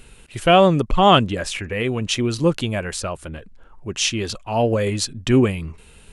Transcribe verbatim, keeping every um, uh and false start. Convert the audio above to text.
She fell in the pond yesterday when she was looking at herself in it, which she is always doing.